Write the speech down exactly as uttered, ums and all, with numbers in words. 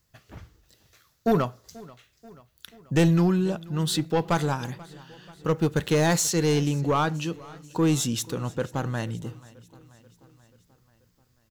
uno. Del nulla non si può parlare, proprio perché essere e linguaggio coesistono per Parmenide.